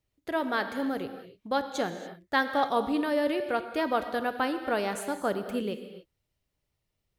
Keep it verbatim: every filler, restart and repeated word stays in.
ତ୍ର ମାଧ୍ୟମରେ ବଚ୍ଚନ ତାଙ୍କ ଅଭିନୟରେ ପ୍ରତ୍ୟାବର୍ତ୍ତନ ପାଇଁ ପ୍ରୟାସ କରିଥିଲେ ।